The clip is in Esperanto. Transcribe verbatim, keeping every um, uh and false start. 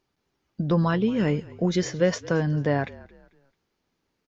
Dum aliaj uzis vestojn der.